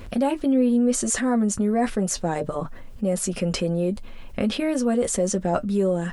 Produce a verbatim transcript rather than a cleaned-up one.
"And I've been reading Missus Harmon's New Reference Bible," Nancy continued, "and here is what it says about Beulah.